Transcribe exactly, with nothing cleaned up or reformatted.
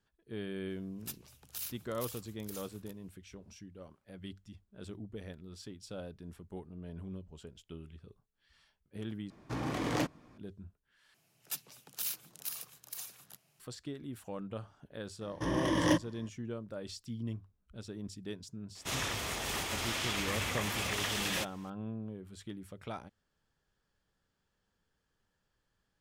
Øh, det gør jo så til gengæld også, at den infektionssygdom er vigtig. Altså ubehandlet set, så er den forbundet med en hundrede procent dødelighed. Heldigvis lidt den. Forskellige fronter. Altså, så er det en sygdom, der er i stigning. Altså incidensen stiger. Og det kan vi også komme til, men der er mange øh, forskellige forklaringer.